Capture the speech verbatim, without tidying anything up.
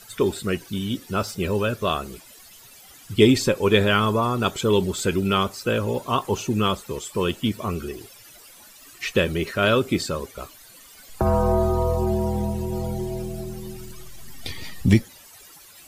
s tou smrtí na sněhové pláni. Děj se odehrává na přelomu sedmnáctého a osmnáctého století v Anglii. Čte Michael Kyselka. Vy,